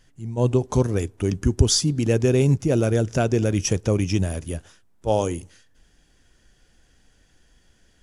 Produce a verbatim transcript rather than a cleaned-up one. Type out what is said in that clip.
in modo corretto, il più possibile aderenti alla realtà della ricetta originaria. Poi